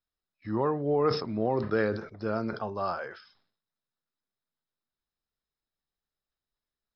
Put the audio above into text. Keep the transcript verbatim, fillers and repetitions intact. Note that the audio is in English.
You're worth more dead than alive.